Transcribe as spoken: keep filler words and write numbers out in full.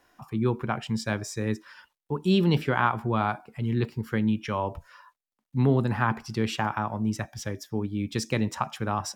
for your production services, or even if you're out of work and you're looking for a new job, more than happy to do a shout out on these episodes for you. Just get in touch with us